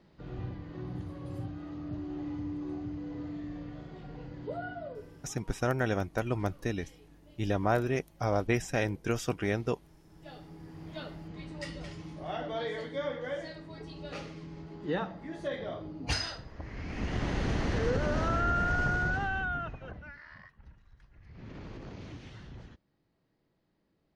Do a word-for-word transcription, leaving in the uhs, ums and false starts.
Se empezaron a levantar los manteles, y la madre abadesa entró sonriendo.